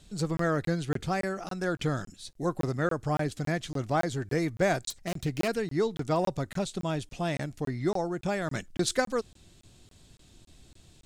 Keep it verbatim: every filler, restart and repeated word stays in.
of Americans retire on their terms. Work with Ameriprise financial advisor Dave Betts, and together you'll develop a customized plan for your retirement. Discover